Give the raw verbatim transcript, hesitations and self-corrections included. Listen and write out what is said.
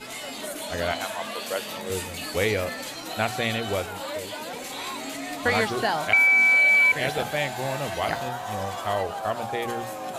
I gotta have my professionalism way up. Not saying it wasn't. For yourself. As, as a fan growing up, watching, yeah. you know, how commentators